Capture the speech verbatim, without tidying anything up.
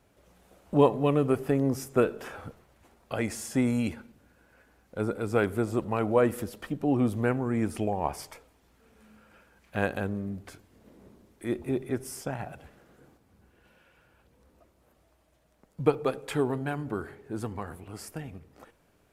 Well, one of the things that I see as, as I visit my wife is people whose memory is lost. And it, it, it's sad. But, but to remember is a marvelous thing.